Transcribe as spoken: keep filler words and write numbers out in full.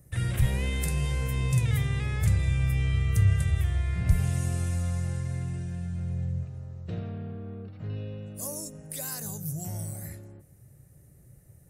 Oh God of War.